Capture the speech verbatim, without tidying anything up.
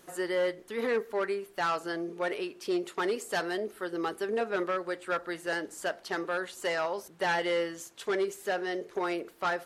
Deposited three hundred forty thousand one hundred eighteen dollars and twenty-seven cents for the month of November, which represents September sales. That is twenty-seven point five